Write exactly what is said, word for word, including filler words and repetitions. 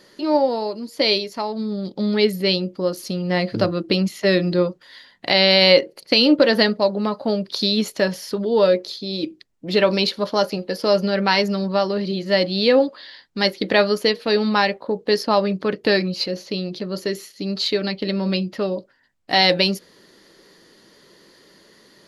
Tenho, não sei, só um, um exemplo, assim, né, que eu Hum. tava pensando. É, tem, por exemplo, alguma conquista sua que geralmente eu vou falar assim, pessoas normais não valorizariam, mas que pra você foi um marco pessoal importante, assim, que você se sentiu naquele momento é, bem